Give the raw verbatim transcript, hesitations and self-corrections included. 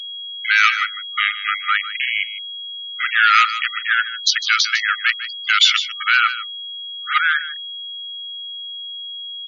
Ma'am, two thousand nineteen, when you're asking, when you're suggesting or making suggestions to them, what are